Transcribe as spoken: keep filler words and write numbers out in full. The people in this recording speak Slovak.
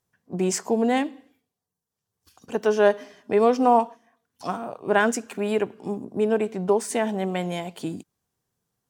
výskumne, pretože my možno v rámci queer minority dosiahneme nejaký